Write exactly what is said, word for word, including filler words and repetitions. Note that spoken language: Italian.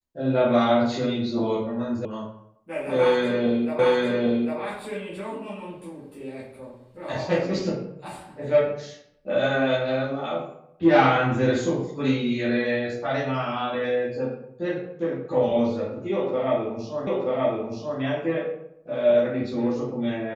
Eh, lavarci ogni giorno, mangiamo. Beh, lavarci, Eh, lavarci, eh, lavarci ogni giorno non tutti, ecco, però questo, esatto. Eh, ma piangere, soffrire, stare male, cioè, per, per cosa? Perché io, tra l'altro, non sono, io, tra l'altro, non sono neanche eh, religioso come